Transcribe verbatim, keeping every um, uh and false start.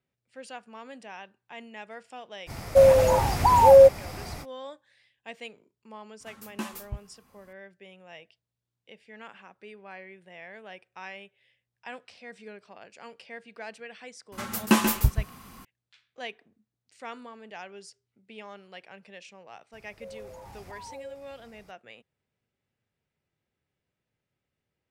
first off, mom and dad, I never felt like I had to go to school. I think mom was like my number one supporter of being like, if you're not happy, why are you there? Like, I I don't care if you go to college. I don't care if you graduate high school. Like, all these things. Like, like, from mom and dad was beyond, like, unconditional love. Like, I could do the worst thing in the world, and they'd love me.